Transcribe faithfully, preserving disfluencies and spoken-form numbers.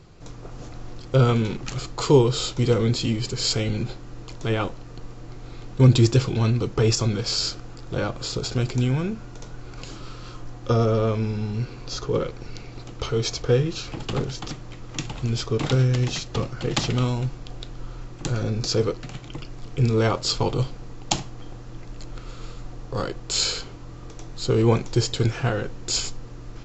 Um, of course, we don't want to use the same layout. We want to use a different one, but based on this layout. So let's make a new one. Um, let's call it post page. Post underscore page dot H T M L, and save it in the layouts folder. Right. So we want this to inherit